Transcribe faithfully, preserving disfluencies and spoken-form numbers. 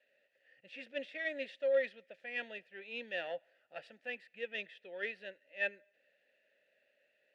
And she's been sharing these stories with the family through email, uh, some Thanksgiving stories, and, and